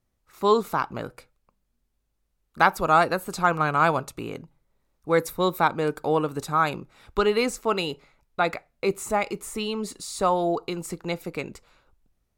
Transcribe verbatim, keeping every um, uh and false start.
full fat milk. That's what I, that's the timeline I want to be in, where it's full fat milk all of the time. But it is funny, like, it's, it seems so insignificant,